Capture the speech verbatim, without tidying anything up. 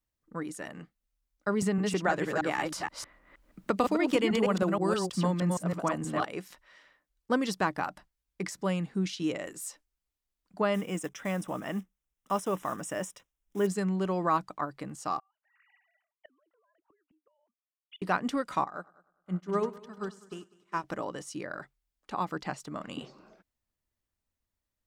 reason. A reason she'd rather forget. But before we get into one of the worst moments of Gwen's life, let me just back up, explain who she is. Gwen is a trans woman, also a pharmacist, lives in Little Rock, Arkansas. She got into her car and drove to her state capital this year to offer testimony.